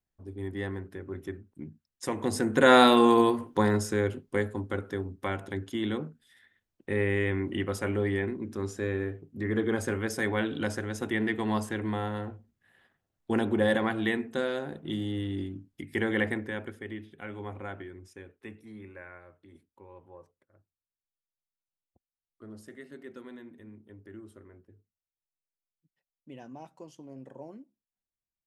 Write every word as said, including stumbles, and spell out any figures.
definitivamente, porque son concentrados, pueden ser, puedes comprarte un par tranquilo eh, y pasarlo bien. Entonces, yo creo que una cerveza, igual la cerveza tiende como a ser más, una curadera más lenta y, y creo que la gente va a preferir algo más rápido, no sé, tequila, pisco, vodka. Bueno, no sé qué es lo que tomen en, en, en Perú usualmente. Mira, más consumen ron,